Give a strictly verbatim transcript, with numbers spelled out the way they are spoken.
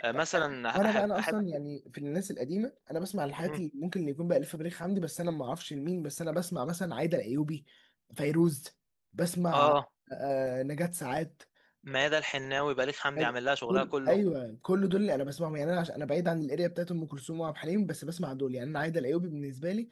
آه، مثلا وانا بقى احب انا احب. اصلا يعني في الناس القديمه انا بسمع الحاجات مم. اللي ممكن يكون بقى الف بريخ حمدي، بس انا ما اعرفش لمين. بس انا بسمع مثلا عايده الايوبي، فيروز، بسمع اه، آه نجاة ساعات. ميادة الحناوي، بليغ حمدي أي- عامل لها شغلها كل كله. ايوه كل دول اللي انا بسمعهم. يعني انا عشان انا بعيد عن الاريا بتاعت ام كلثوم وعبد الحليم، بس بسمع دول. يعني انا عايده الايوبي بالنسبه لي